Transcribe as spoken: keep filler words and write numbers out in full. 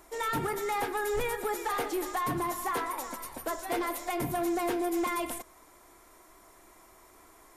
I would never live without you by my side, but then I spent so many nights